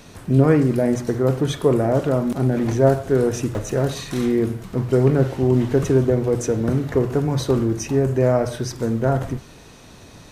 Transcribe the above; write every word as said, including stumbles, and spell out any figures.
Noi, la Inspectoratul Școlar, am analizat uh, situația și împreună cu unitățile de învățământ căutăm o soluție de a suspenda activitatea.